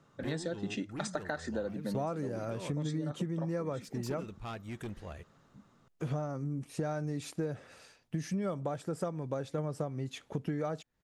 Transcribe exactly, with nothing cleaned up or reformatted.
Riesati a staccarsi dalla dipendenza. Var ya şimdi bir iki binliğe başlayacağım. Ha, yani işte düşünüyorum başlasam mı başlamasam mı, hiç kutuyu aç